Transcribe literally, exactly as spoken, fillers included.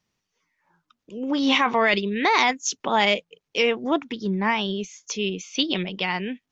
We have already met, but it would be nice to see him again.